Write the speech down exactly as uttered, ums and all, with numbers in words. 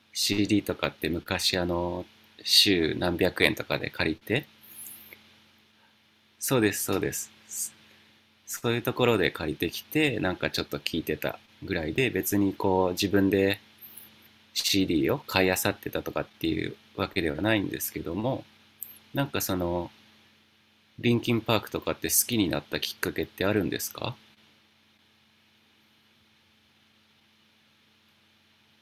シーディー とかって昔あの週何百円とかで借りて、そうですそうです。そういうところで借りてきてなんかちょっと聞いてたぐらいで、別にこう自分で シーディー を買い漁ってたとかっていうわけではないんですけども、なんかそのリンキンパークとかって好きになったきっかけってあるんですか？